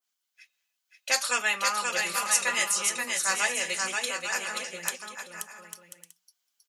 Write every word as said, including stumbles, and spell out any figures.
quatre-vingts membres des forces canadiennes travaillent avec l'équipe.